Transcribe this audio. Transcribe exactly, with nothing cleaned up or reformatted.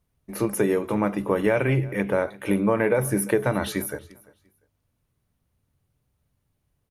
Itzultzaile automatikoa jarri eta klingoneraz hizketan hasi zen.